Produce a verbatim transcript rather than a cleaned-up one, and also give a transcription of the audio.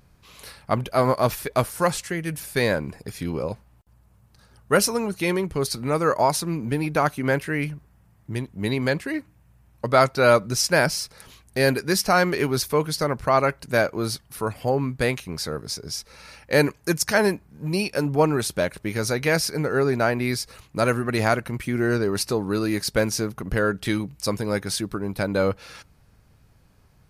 I'm, I'm a, a frustrated fan, if you will. Wrestling with Gaming posted another awesome mini documentary, mini, mini-mentary about uh, the S N E S, and this time it was focused on a product that was for home banking services. And it's kind of neat in one respect, because I guess in the early nineties, not everybody had a computer. They were still really expensive compared to something like a Super Nintendo.